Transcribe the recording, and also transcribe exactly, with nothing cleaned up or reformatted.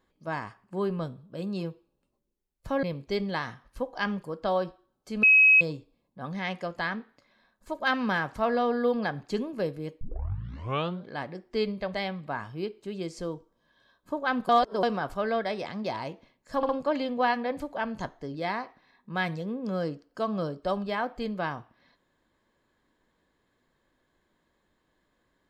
và vui mừng bấy nhiêu. Phao niềm tin là phúc âm của tôi. Timothy đoạn hai câu tám. Phúc âm mà Phao-lô luôn làm chứng về việc là đức tin trong tem và huyết Chúa Giêsu. Phúc âm của tôi mà Phao-lô đã giảng dạy không có liên quan đến phúc âm thập tự giá mà những người con người tôn giáo tin vào.